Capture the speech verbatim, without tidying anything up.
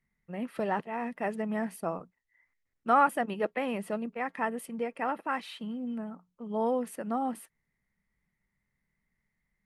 né? Foi lá pra casa da minha sogra. Nossa, amiga, pensa, eu limpei a casa assim, dei aquela faxina, louça, nossa.